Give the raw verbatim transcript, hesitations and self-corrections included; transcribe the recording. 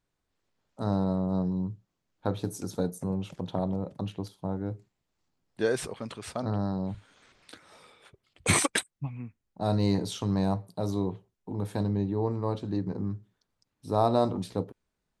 Ähm, habe ich jetzt, das war jetzt nur eine spontane Anschlussfrage. Der ist auch interessant. Äh, Mhm. ah, nee, ist schon mehr. Also ungefähr eine Million Leute leben im Saarland und ich glaube,